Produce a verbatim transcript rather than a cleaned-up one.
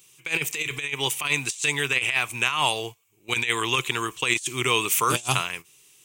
been if they'd have been able to find the singer they have now when they were looking to replace Udo the first yeah. time.